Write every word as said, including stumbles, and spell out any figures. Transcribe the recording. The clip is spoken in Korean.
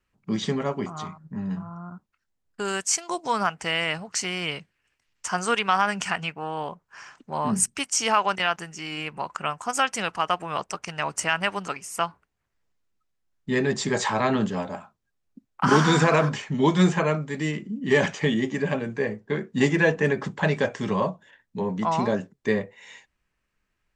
의심을 하고 있지. 아, 음. 아. 그 친구분한테 혹시 잔소리만 하는 게 아니고 뭐 음. 스피치 학원이라든지 뭐 그런 컨설팅을 받아보면 어떻겠냐고 제안해 본 적 있어? 얘는 지가 잘하는 줄 알아. 모든 아, 사람들, 모든 사람들이 얘한테 얘기를 하는데, 그 얘기를 할 때는 급하니까 들어. 뭐, 미팅 어, 갈 때,